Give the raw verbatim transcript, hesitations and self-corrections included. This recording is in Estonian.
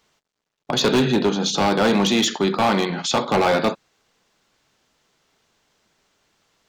Asja tõsidusest saadi aimu siis, kui Khanin, Sakala ja Tat-